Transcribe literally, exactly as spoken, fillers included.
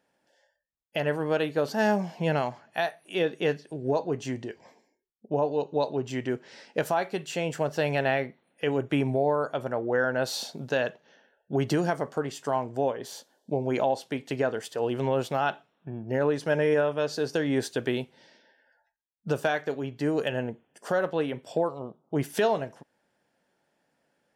And everybody goes, oh, you know, it, it, what would you do? What, what, what would you do? If I could change one thing in ag, it would be more of an awareness that we do have a pretty strong voice when we all speak together still, even though there's not nearly as many of us as there used to be. The fact that we do an incredibly important, we fill an